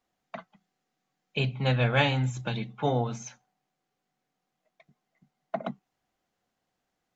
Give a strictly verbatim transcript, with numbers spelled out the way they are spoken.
It never rains but it pours.